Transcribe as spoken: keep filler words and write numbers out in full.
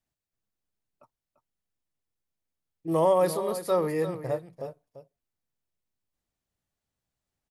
No, eso no está bien.